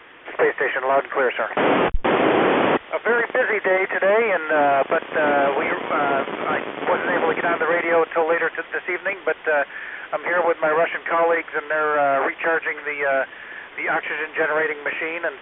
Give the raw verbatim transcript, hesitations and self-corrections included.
Space station, loud and clear, sir. A very busy day today, and uh, but uh, we uh, I wasn't able to get on the radio until later t this evening. But uh, I'm here with my Russian colleagues, and they're uh, recharging the uh, the oxygen generating machine and